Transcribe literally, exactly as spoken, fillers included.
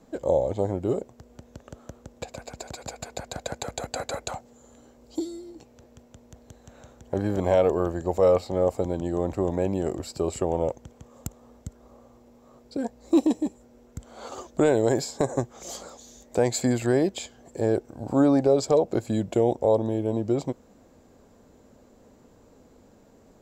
Oh, it's not going to do it? I've even had it where if you go fast enough and then you go into a menu, it was still showing up. See? But anyways, thanks Fuse Rage. It really does help if you don't automate any business.